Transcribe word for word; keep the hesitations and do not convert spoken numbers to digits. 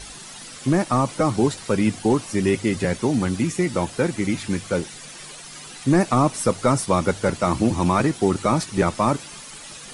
मैं आपका होस्ट फरीदकोट जिले के जैतो मंडी से डॉक्टर गिरीश मित्तल। मैं आप सबका स्वागत करता हूं हमारे पॉडकास्ट व्यापार